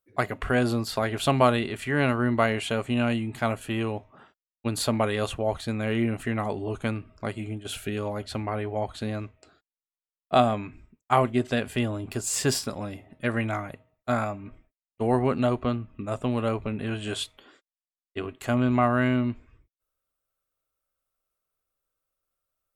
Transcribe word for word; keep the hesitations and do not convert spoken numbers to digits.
like a presence. Like if somebody, if you're in a room by yourself, you know, you can kind of feel when somebody else walks in there, even if you're not looking, like you can just feel like somebody walks in. Um, I would get that feeling consistently every night. Um, door wouldn't open, nothing would open. It was just, it would come in my room.